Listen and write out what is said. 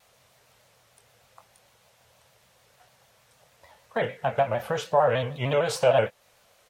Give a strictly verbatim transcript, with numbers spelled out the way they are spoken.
Great, I've got my first bar in. You notice that I've